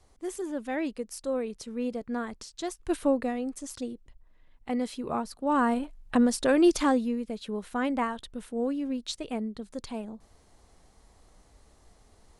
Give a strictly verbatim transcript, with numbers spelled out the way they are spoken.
This is a very good story to read at night just before going to sleep. And if you ask why, I must only tell you that you will find out before you reach the end of the tale.